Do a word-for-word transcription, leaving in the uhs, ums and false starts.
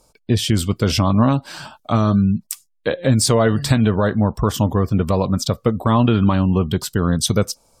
issues with the genre. Um, and so I tend to write more personal growth and development stuff, but grounded in my own lived experience. So that's